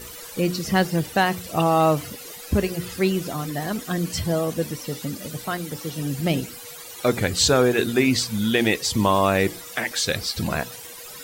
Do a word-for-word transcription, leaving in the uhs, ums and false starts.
It just has the effect of putting a freeze on them until the decision, the final decision is made. Okay, so it at least limits my access to my